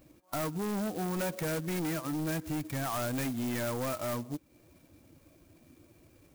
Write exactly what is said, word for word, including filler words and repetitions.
أبوء لك بنعمتك علي وأبوء